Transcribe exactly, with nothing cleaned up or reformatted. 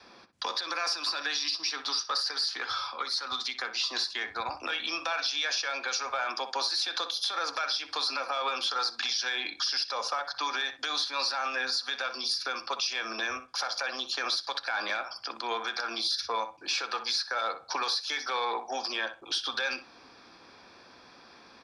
Potem razem znaleźliśmy się w duszpasterstwie ojca Ludwika Wiśniewskiego. No i im bardziej ja się angażowałem w opozycję, to coraz bardziej poznawałem coraz bliżej Krzysztofa, który był związany z wydawnictwem podziemnym, kwartalnikiem Spotkania. To było wydawnictwo środowiska kulowskiego, głównie studentów.